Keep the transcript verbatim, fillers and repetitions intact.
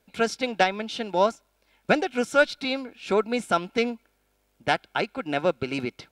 interesting dimension was when that research team showed me something that I could never believe it.